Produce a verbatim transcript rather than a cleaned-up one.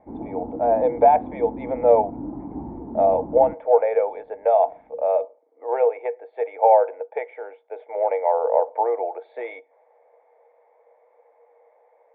field. Uh, in Bass Field, even though uh, one tornado is enough, uh, really hit the city hard, and the pictures this morning are, are brutal to see.